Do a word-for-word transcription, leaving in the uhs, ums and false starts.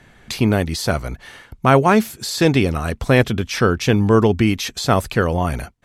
nineteen ninety-seven, my wife Cindy and I planted a church in Myrtle Beach, South Carolina.